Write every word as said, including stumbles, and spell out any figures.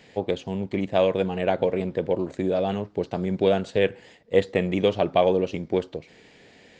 o que son utilizados de manera corriente por los ciudadanos, pues también puedan ser extendidos al pago de los impuestos.